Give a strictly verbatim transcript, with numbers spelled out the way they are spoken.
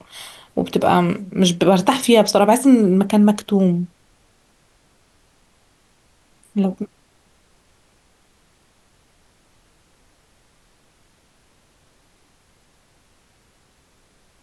وبتبقى م- مش برتاح فيها بصراحة، بحس ان المكان مكتوم. لو